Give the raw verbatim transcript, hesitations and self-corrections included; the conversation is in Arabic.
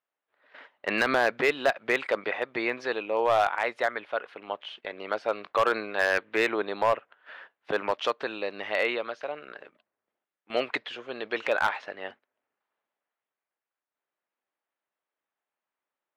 انما بيل لا، بيل كان بيحب ينزل اللي هو عايز يعمل فرق في الماتش. يعني مثلا قارن بيل ونيمار في الماتشات النهائية مثلا، ممكن تشوف ان بيل كان احسن يعني.